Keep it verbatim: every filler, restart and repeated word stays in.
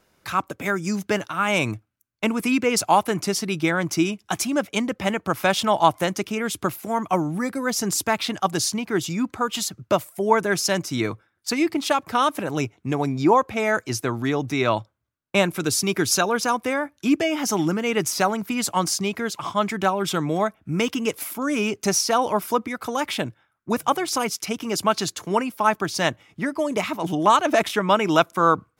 Cop the pair you've been eyeing. And with eBay's Authenticity Guarantee, a team of independent professional authenticators perform a rigorous inspection of the sneakers you purchase before they're sent to you, so you can shop confidently knowing your pair is the real deal. And for the sneaker sellers out there, eBay has eliminated selling fees on sneakers one hundred dollars or more, making it free to sell or flip your collection. With other sites taking as much as twenty-five percent, you're going to have a lot of extra money left for